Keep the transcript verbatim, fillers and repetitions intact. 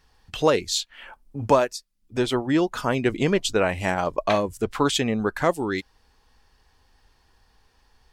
place. But there's a real kind of image that I have of the person in recovery